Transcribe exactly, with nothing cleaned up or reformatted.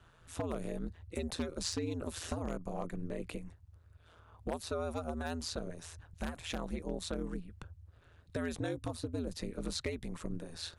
follow him into a scene of thorough bargain-making. Whatsoever a man soweth, that shall he also reap. There is no possibility of escaping from this.